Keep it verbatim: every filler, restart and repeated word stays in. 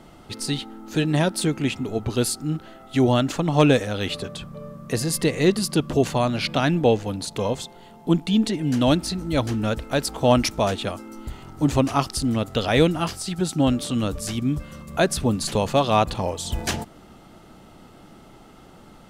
sich für den herzöglichen Obristen Johann von Holle errichtet. Es ist der älteste profane Steinbau Wunsdorfs und diente im neunzehnten Jahrhundert als Kornspeicher und von achtzehnhundertdreiundachtzig bis neunzehnhundertsieben als Wunsdorfer Rathaus.